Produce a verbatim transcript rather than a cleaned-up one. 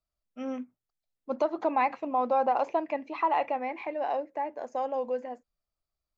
امم متفقة معاك في الموضوع ده. اصلا كان في حلقة كمان حلوة قوي بتاعت أصالة وجوزها.